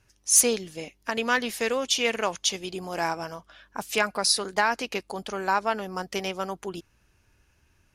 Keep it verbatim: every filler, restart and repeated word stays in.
Selve, animali feroci e rocce vi dimoravano, a fianco a soldati che controllavano e mantenevano pulito.